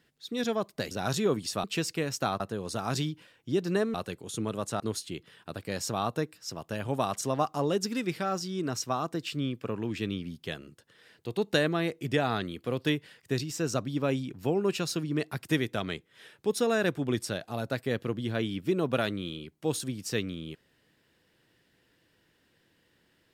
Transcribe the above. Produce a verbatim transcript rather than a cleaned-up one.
Směřovat teď. Zářijový svátek české státého září je dnem svátek osmadvacátnosti a také svátek svatého Václava a leckdy vychází na sváteční prodloužený víkend. Toto téma je ideální pro ty, kteří se zabývají volnočasovými aktivitami. Po celé republice ale také probíhají vinobraní, posvícení,